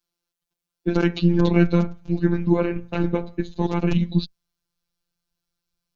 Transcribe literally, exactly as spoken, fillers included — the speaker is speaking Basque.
Eraikin horretan mugimenduaren hainbat ezaugarri ikusten dira.